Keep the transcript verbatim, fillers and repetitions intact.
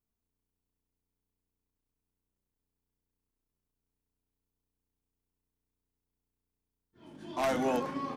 All right, well,